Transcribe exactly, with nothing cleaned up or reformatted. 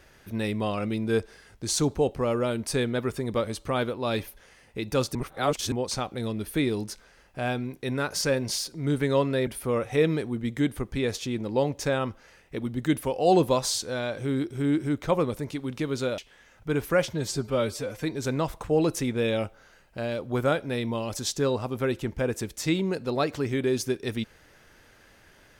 Neymar. I mean, the, the soap opera around him, everything about his private life, it does diminish what's happening on the field. Um, in that sense, moving on named for him, it would be good for P S G in the long term. It would be good for all of us uh, who, who who cover them. I think it would give us a, a bit of freshness about it. I think there's enough quality there uh, without Neymar to still have a very competitive team. The likelihood is that if he